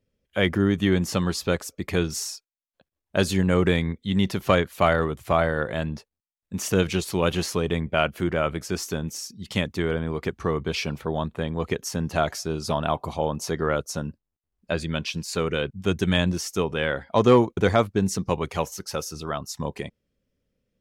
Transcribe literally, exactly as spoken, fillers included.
I agree with you in some respects because, as you're noting, you need to fight fire with fire. And instead of just legislating bad food out of existence, you can't do it. I mean, look at prohibition for one thing. Look at sin taxes on alcohol and cigarettes. And as you mentioned, soda, the demand is still there. Although there have been some public health successes around smoking.